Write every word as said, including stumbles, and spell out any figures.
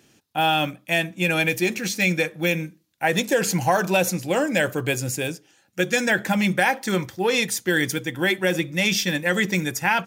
Um, and, you know, and it's interesting that when I think there's some hard lessons learned there for businesses, but then they're coming back to employee experience with the Great Resignation and everything that's happened.